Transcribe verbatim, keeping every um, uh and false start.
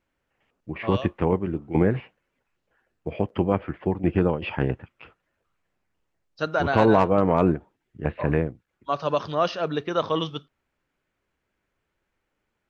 وشوية اه. التوابل الجمال، وحطه بقى في الفرن كده وعيش حياتك. تصدق انا وطلع انا بقى يا معلم. يا سلام. ما طبخناش قبل كده خالص.